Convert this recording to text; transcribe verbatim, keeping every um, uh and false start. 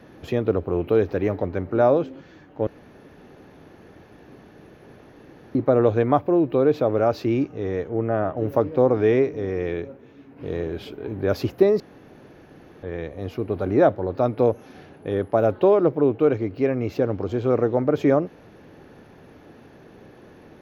por ciento de los productores estarían contemplados con... y para los demás productores habrá sí eh, una, un factor de, eh, eh, de asistencia eh, en su totalidad. Por lo tanto, eh, para todos los productores que quieran iniciar un proceso de reconversión,